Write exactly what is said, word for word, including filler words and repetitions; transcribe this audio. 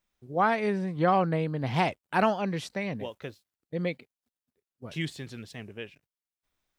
Why isn't y'all name in the hat? I don't understand it. Well, because they make it. What? Houston's in the same division.